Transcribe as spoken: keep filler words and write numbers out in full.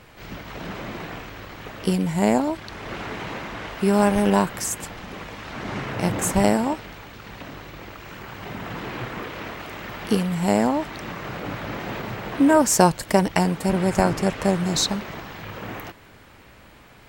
Inhale, you are relaxed. Exhale. Inhale. No thought can enter without your permission.